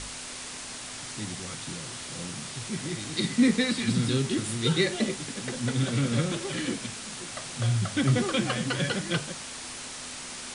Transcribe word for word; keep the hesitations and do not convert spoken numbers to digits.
This nigga brought you on the phone. Don't trust me.